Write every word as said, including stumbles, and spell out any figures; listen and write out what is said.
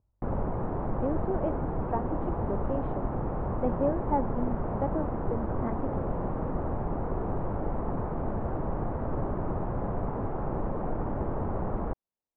Due to its strategic location, the hill has been settled since antiquity.